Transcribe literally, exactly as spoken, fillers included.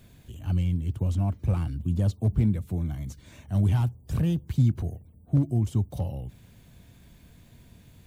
I mean, it was not planned. We just opened the phone lines, and we had three people who also called.